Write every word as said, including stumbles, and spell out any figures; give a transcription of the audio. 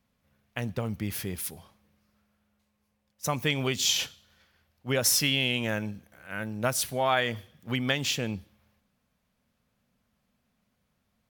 and don't be fearful. Something which we are seeing, and, and that's why we mention